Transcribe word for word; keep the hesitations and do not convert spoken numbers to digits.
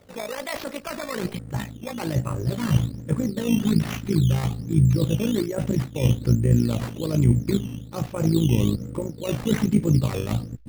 E adesso che cosa volete? Dai, via dalle palle, vai! E questa è un quiz che dà i giocatori degli altri sport della scuola Newbie a fare un gol con qualsiasi tipo di palla.